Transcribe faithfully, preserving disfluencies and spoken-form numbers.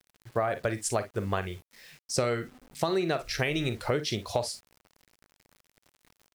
right? But it's like the money. So funnily enough, training and coaching costs